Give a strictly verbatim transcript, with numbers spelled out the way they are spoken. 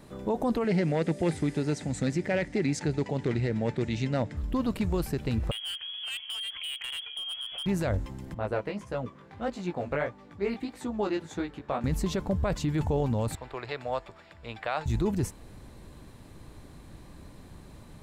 O controle remoto possui todas as funções e características do controle remoto original. Tudo o que você tem que utilizar. Mas atenção, antes de comprar, verifique se o modelo do seu equipamento seja compatível com o nosso controle remoto. Em caso de dúvidas,